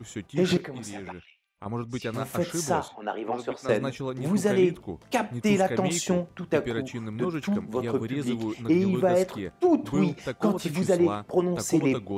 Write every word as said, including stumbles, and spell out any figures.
все тише и реже. А может быть, она ошиблась? Может быть, назначила не ту калитку, не ту скамейку, и перочинным ножичком я вырезываю на гнилой доске. Был такого-то числа, такого-то года.